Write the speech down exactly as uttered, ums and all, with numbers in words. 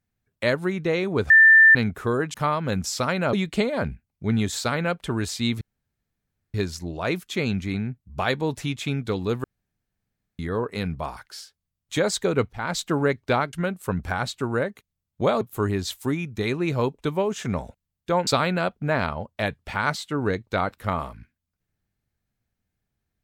Every day with and Courage Calm and sign up. You can when you sign up to receive his life-changing Bible teaching delivered to your inbox. Just go to Pastor Rick document from Pastor Rick, well, for his free Daily Hope devotional. Don't sign up now at pastor rick dot com.